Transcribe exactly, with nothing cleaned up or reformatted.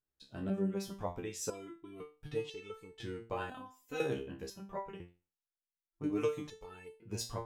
another investment property, so we were potentially looking to buy our third investment property. We were looking to buy this property